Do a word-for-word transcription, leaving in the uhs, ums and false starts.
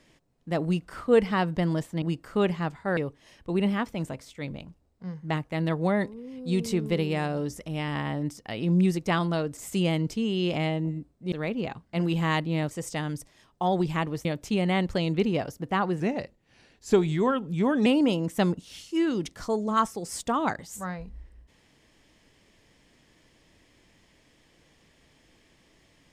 that we could have been listening, we could have heard, but we didn't have things like streaming. Mm. Back then, there weren't Ooh. YouTube videos and uh, music downloads, C N T, and you know, radio. And we had, you know, systems. All we had was, you know, T N N playing videos, but that was it. So you're you're naming some huge, colossal stars, right?